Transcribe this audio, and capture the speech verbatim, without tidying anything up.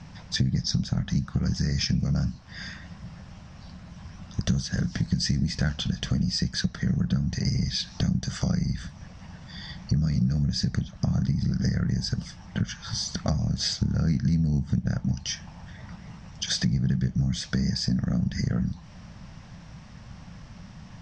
so you get some sort of equalisation going on. It does help. You can see we started at twenty-six up here, we're down to eight, down to five. You might notice it, but all these little areas have, they're just all slightly moving that much, just to give it a bit more space in around here. And